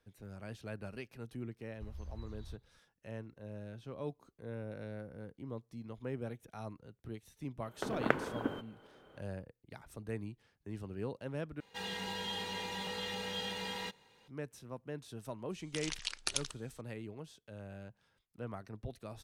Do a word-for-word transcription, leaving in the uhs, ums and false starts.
Met uh, reisleider Rick natuurlijk, hè, en nog wat andere mensen. En uh, zo ook uh, uh, iemand die nog meewerkt aan het project Theme Park Science van, uh, ja, van Danny, Danny van der Wil. En we hebben dus met wat mensen van Motion Gate ook gezegd van, hé hey jongens, uh, wij maken een podcast